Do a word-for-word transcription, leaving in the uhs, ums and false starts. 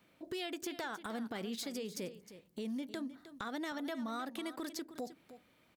കുപ്പിയടിച്ചിട്ടാ അവൻ പരീക്ഷ ജയിച്ച്. എന്നിട്ടും അവൻ അവന്റെ മാർക്കിനെ കുറിച്ച്